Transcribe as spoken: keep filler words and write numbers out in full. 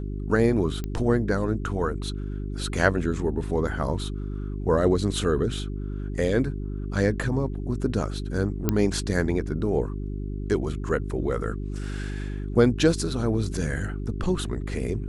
Rain was pouring down in torrents. The scavengers were before the house, where I was in service, and I had come up with the dust and remained standing at the door. It was dreadful weather, when just as I was there, the postman came